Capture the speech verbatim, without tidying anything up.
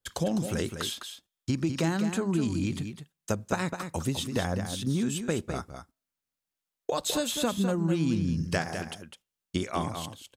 cornflakes, he began to read the back of his dad's newspaper. "What's a submarine, Dad?" he asked.